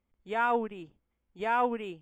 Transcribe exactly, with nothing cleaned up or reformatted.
Yauri, Yauri.